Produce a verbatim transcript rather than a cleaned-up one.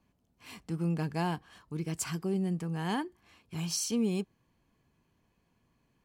누군가가 우리가 자고 있는 동안 열심히